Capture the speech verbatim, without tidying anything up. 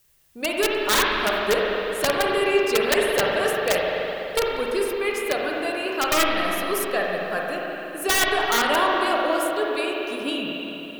مےٚ دیُت اکھ ہفتہٕ سمندری جہٲزی سفرس پٮ۪ٹھ تہٕ بٕتھِس پٮ۪ٹھ سمندری ہوا محسوس کرنہٕ کھۄتہٕ زیادٕ آرام دہ اوس نہٕ بیٚیہ کِہیٖنۍ۔